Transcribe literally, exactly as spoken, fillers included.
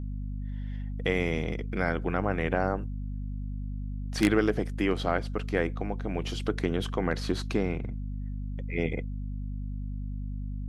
eh, de alguna manera sirve el efectivo, ¿sabes? Porque hay como que muchos pequeños comercios que, eh,